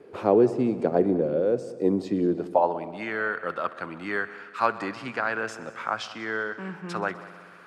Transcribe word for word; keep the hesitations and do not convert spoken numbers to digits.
How is he guiding us into the following year or the upcoming year? How did he guide us in the past year mm-hmm. to like